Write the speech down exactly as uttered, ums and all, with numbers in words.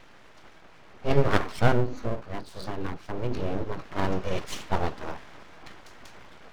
Im Abspann flog er zu seiner Familie nach Palm Beach, Florida.